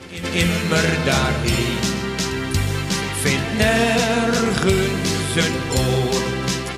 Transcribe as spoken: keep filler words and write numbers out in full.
Immer daarheen, vind nergens een oor.